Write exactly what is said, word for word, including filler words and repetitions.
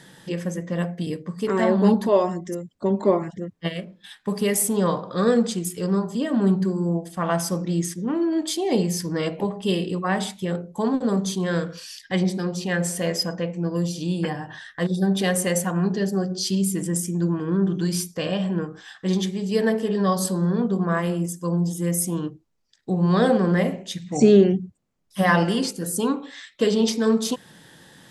Queria fazer terapia, porque Ah, tá eu muito, concordo, concordo. né? Porque assim, ó, antes eu não via muito falar sobre isso, não, não tinha isso, né? Porque eu acho que como não tinha, a gente não tinha acesso à tecnologia, a gente não tinha acesso a muitas notícias assim do mundo, do externo, a gente vivia naquele nosso mundo mais, vamos dizer assim, humano, né? Tipo, Sim, realista, assim, que a gente não tinha